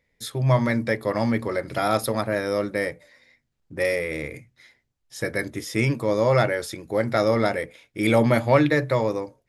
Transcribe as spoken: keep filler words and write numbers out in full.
sumamente económico. La entrada son alrededor de, de setenta y cinco dólares, cincuenta dólares. Y lo mejor de todo